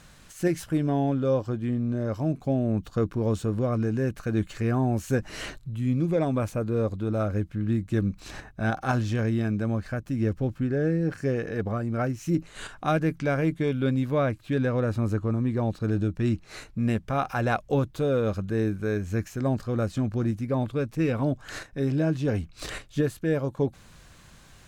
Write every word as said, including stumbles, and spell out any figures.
S'exprimant lors d'une rencontre pour recevoir les lettres de créance du nouvel ambassadeur de la République algérienne démocratique et populaire, Ebrahim Raïssi, a déclaré que le niveau actuel des relations économiques entre les deux pays n'est pas à la hauteur des, des excellentes relations politiques entre Téhéran et l'Algérie. J'espère qu'au